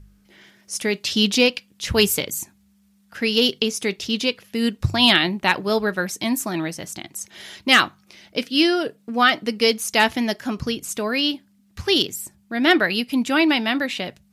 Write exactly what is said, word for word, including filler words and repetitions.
Strategic choices. Create a strategic food plan that will reverse insulin resistance. Now, if you want the good stuff and the complete story, please remember, you can join my membership